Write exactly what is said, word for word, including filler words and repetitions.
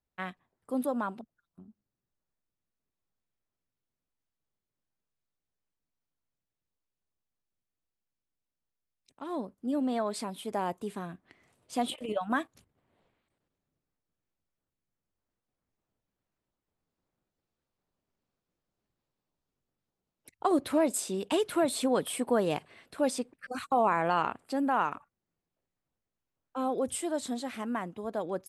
啊，工作忙不忙？哦，你有没有想去的地方？想去旅游吗？哦，土耳其，哎，土耳其我去过耶，土耳其可好玩了，真的。啊、我去的城市还蛮多的，我